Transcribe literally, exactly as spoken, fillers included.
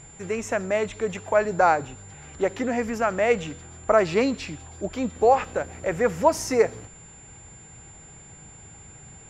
residência médica de qualidade. E aqui no Revisamed, pra gente, o que importa é ver você